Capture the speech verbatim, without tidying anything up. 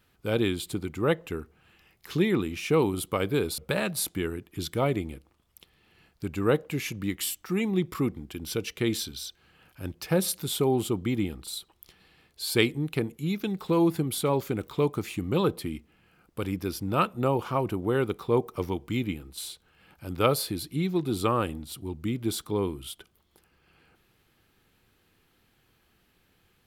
that is, to the director, clearly shows by this bad spirit is guiding it. The director should be extremely prudent in such cases and test the soul's obedience. Satan can even clothe himself in a cloak of humility, but he does not know how to wear the cloak of obedience, and thus his evil designs will be disclosed.